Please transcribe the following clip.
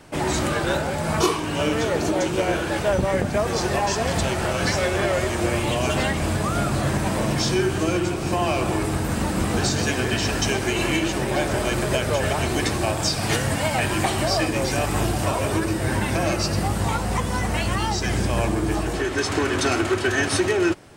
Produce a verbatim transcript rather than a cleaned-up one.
Two loads of firewood. This is in addition to the usual weapon they conduct during the winter months. And you can see an example of firewood in the past. Set firewood. At this point in time, to put your hands together.